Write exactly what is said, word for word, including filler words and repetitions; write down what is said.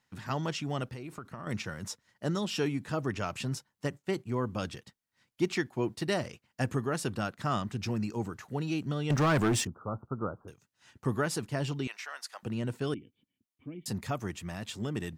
of how much you want to pay for car insurance, and they'll show you coverage options that fit your budget. Get your quote today at Progressive dot com to join the over twenty-eight million drivers who trust Progressive. Progressive Casualty Insurance Company and Affiliates. Price and coverage match limited